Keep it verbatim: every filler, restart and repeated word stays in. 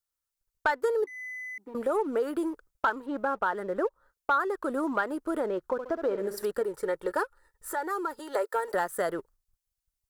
పద్దెనిమిదిలో మెయిడింగ్ పమ్హీబా పాలనలో పాలకులు మణిపూర్ అనే కొత్త పేరును స్వీకరించినట్లుగా సనామహి లైకాన్ రాశారు.